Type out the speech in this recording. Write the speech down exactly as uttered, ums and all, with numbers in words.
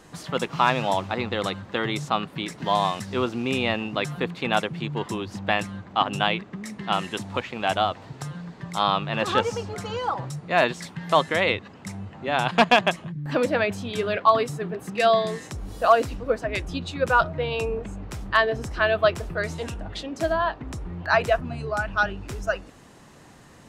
For the climbing wall, I think they're like thirty some feet long. It was me and like fifteen other people who spent a night um, just pushing that up. Um, and it's How just. How did it make you feel? Yeah, it just felt great. Yeah. Coming to M I T, you learn all these different skills. There are all these people who are starting to teach you about things, and this is kind of like the first introduction to that. I definitely learned how to use like